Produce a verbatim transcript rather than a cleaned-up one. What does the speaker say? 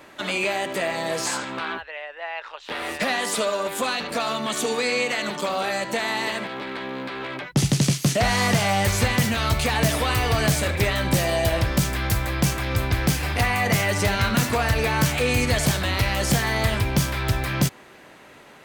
Amiguetes, la madre de José. Eso fue como subir en un cohete. Eres de Nokia, de juego de serpiente. Eres llama, cuelga y de S M S.